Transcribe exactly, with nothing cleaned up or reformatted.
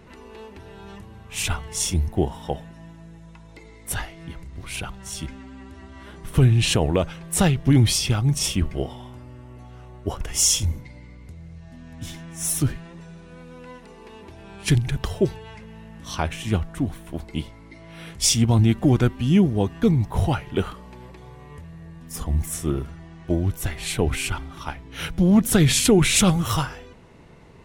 伤心过后再也不伤心，分手了再不用想起我，我的心已碎。忍着痛还是要祝福你，希望你过得比我更快乐，从此不再受伤害，不再受伤害。